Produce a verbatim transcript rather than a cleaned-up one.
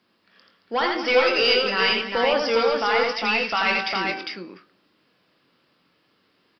one zero eight nine four zero five three five two.